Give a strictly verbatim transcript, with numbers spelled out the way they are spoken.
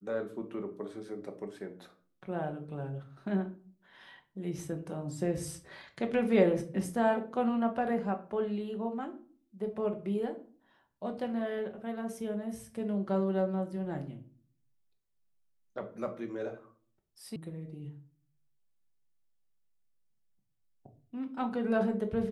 La del futuro por sesenta por ciento. Claro, claro. Listo, entonces, ¿qué prefieres? ¿Estar con una pareja polígama de por vida o tener relaciones que nunca duran más de un año? La, la primera. Sí, creería. Mm, Aunque la gente prefiere